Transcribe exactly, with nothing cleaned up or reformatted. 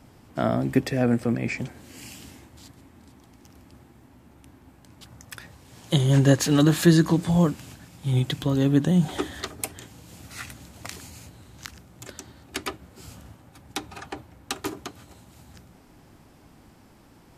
Uh, good to have information. And that's another physical port. You need to plug everything.